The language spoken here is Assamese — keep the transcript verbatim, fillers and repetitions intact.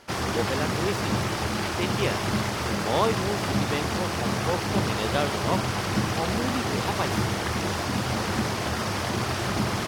অৱহেলা কৰিছিল, তেতিয়া মই মোৰ চিটিবেংকৰ সম্পৰ্ক মেনেজাৰজনক খঙেৰে দেখা পাইছিলোঁ।